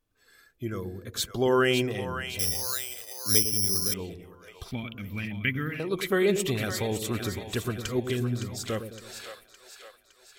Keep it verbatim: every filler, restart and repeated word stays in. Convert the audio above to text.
you know, exploring, exploring and, and making your little plot of land bigger. And it looks very interesting. It has all sorts of different tokens and stuff.